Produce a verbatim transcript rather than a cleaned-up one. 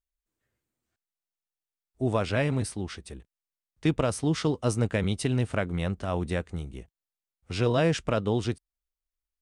Уважаемый слушатель, ты прослушал ознакомительный фрагмент аудиокниги. Желаешь продолжить